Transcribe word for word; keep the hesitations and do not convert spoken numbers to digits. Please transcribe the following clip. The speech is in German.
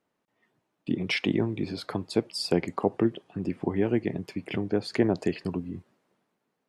Die Entstehung dieses Konzepts sei gekoppelt an die vorherige Entwicklung der Scanner-Technologie.